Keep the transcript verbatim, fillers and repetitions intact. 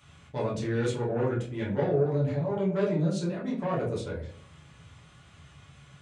Volunteers were ordered to be enrolled and held in readiness in every part of the state.